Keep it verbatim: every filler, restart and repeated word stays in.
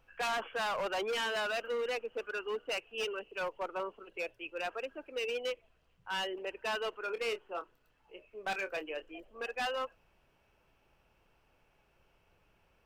escasa o dañada verdura que se produce aquí en nuestro cordón frutihortícola. Por eso es que me vine al Mercado Progreso, es un barrio Caglioti, es un mercado